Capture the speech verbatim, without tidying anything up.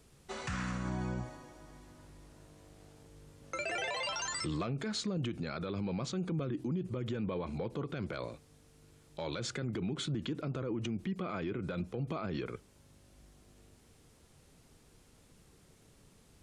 Langkah selanjutnya adalah memasang kembali unit bagian bawah motor tempel. Oleskan gemuk sedikit antara ujung pipa air dan pompa air.